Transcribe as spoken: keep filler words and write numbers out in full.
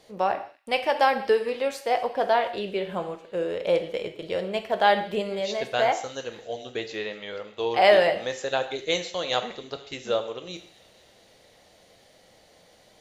var. Ne kadar dövülürse o kadar iyi bir hamur e, elde ediliyor. Ne kadar İşte ben dinlenirse sanırım onu beceremiyorum. Doğru diyorsun. evet. Mesela ge- en son yaptığımda pizza hamurunu